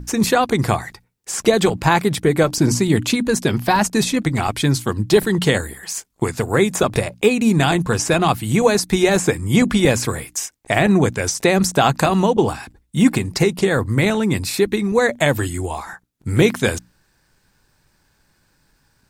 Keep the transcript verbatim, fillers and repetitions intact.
and shopping cart. Schedule package pickups and see your cheapest and fastest shipping options from different carriers, with rates up to eighty-nine percent off U S P S and U P S rates. And with the Stamps dot com mobile app, you can take care of mailing and shipping wherever you are. Make the